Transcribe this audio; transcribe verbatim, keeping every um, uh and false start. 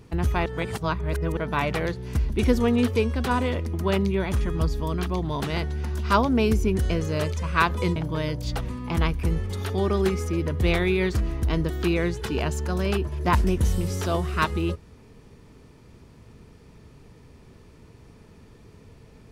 identify the providers, because when you think about it, when you're at your most vulnerable moment, how amazing is it to have in language? And I can totally see the barriers and the fears de-escalate. That makes me so happy.